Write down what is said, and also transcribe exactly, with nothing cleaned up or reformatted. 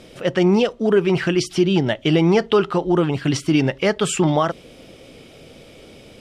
Это не уровень холестерина или не только уровень холестерина, это суммарный